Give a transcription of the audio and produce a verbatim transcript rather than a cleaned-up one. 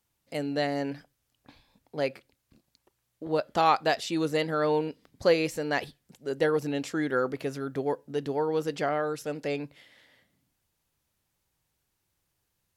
and then like what thought that she was in her own place and that, he, that there was an intruder because her door, the door was ajar or something.